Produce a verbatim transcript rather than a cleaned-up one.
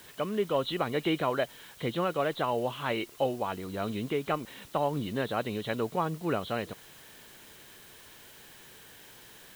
咁呢個主辦嘅機構呢，其中一個呢就係澳華療養院基金，當然呢就一定要請到關姑娘上嚟。